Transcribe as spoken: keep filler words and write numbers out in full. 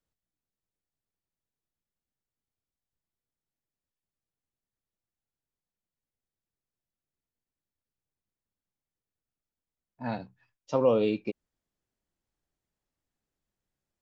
À, xong rồi